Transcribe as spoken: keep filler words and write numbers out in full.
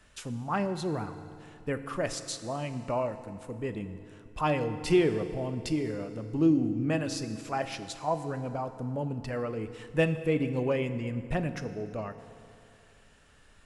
For miles around, their crests lying dark and forbidding, piled tier upon tier, the blue, menacing flashes hovering about them momentarily, then fading away in the impenetrable dark.